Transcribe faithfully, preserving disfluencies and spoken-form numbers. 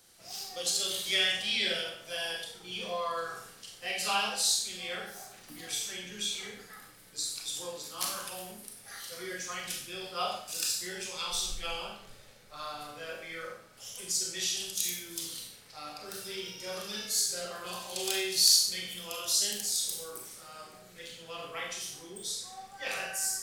But so the idea that we are exiles in the earth, we are strangers here, this, this world is not our home, that we are trying to build up the spiritual house of God, uh, that we are in submission to uh, earthly governments that are not always making a lot of sense or uh, making a lot of righteous rules. Yeah, that's